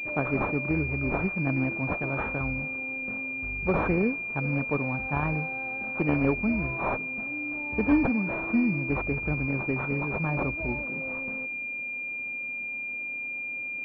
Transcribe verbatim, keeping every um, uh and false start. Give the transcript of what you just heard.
fazer seu brilho reluzir na minha constelação. Você caminha por um atalho que nem eu conheço, e vem de mansinho despertando meus desejos mais ocultos.